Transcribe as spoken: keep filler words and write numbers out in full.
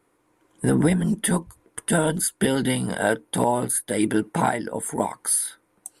The women took turns building a tall stable pile of rocks.